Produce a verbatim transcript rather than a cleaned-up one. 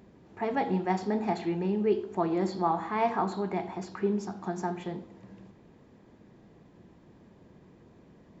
Private investment has remained weak for years while high household debt has crimped consumption